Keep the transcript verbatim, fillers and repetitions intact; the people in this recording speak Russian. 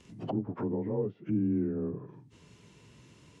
группа продолжалась, и